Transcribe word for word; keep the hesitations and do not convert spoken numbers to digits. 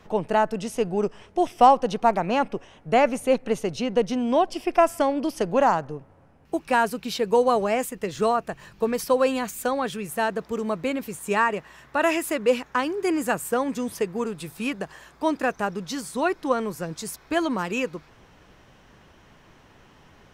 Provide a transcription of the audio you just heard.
O contrato de seguro por falta de pagamento deve ser precedida de notificação do segurado. O caso, que chegou ao S T J, começou em ação ajuizada por uma beneficiária para receber a indenização de um seguro de vida contratado dezoito anos antes pelo marido